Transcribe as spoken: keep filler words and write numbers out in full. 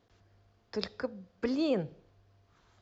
только блин